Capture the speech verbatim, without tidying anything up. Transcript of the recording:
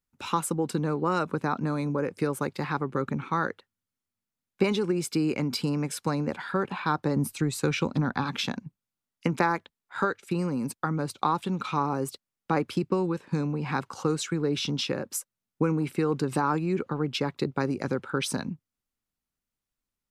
possible to know love without knowing what it feels like to have a broken heart. Evangelisti and team explain that hurt happens through social interaction. In fact, hurt feelings are most often caused by people with whom we have close relationships when we feel devalued or rejected by the other person.